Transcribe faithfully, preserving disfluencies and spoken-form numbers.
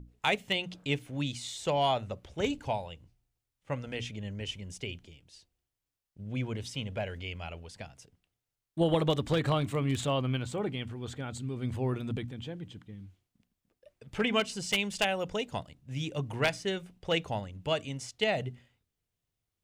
I think if we saw the play calling from the Michigan and Michigan State games, we would have seen a better game out of Wisconsin. Well, what about the play calling from you saw in the Minnesota game for Wisconsin moving forward in the Big Ten Championship game? Pretty much the same style of play calling, the aggressive play calling. But instead,